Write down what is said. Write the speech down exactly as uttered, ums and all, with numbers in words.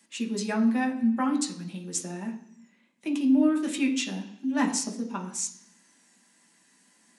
She was younger and brighter when he was there, thinking more of the future and less of the past.